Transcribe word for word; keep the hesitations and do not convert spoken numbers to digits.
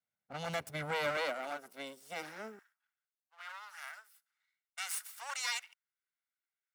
I don't want that to be rare air. I want it to be, yeah.